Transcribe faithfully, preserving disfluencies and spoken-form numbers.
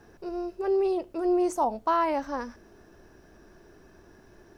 มันมีมันมีสองป้ายอะค่ะ